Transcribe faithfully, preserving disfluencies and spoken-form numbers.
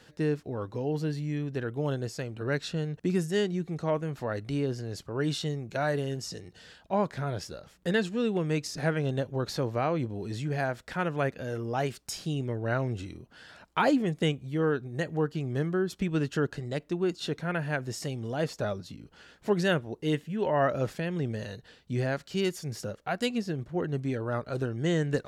or goals as you that are going in the same direction, because then you can call them for ideas and inspiration, guidance, and all kind of stuff. And that's really what makes having a network so valuable, is you have kind of like a life team around you. I even think your networking members, people that you're connected with, should kind of have the same lifestyle as you. For example, if you are a family man, you have kids and stuff, I think it's important to be around other men that